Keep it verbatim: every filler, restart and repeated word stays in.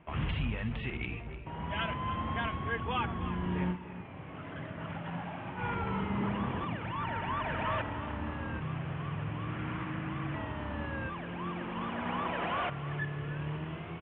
on T N T. Got him. Got him. Three o'clock.